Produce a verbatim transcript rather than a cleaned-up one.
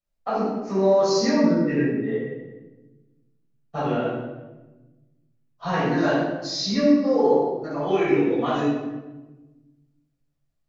あと、その、塩塗ってるんで、多分、はい、なんか、塩と、なんかオイルをこう混ぜ、